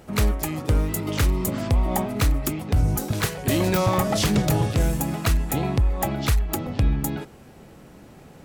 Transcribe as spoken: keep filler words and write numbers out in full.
دیدن توفان دیدن اینا چی میگن